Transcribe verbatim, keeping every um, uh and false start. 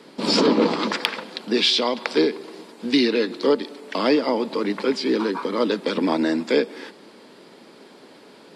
de șapte directori ai autorității electorale permanente